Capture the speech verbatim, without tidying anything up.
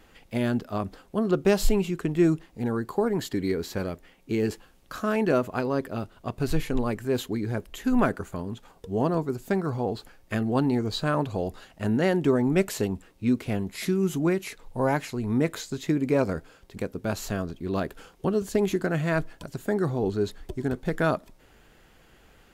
And um, one of the best things you can do in a recording studio setup is kind of, I like a, a position like this where you have two microphones, one over the finger holes and one near the sound hole, and then during mixing you can choose which or actually mix the two together to get the best sound that you like. One of the things you're going to have at the finger holes is you're going to pick up